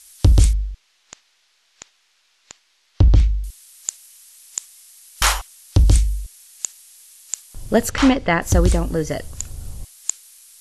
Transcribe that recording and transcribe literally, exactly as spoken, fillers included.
Let's commit that so we don't lose it.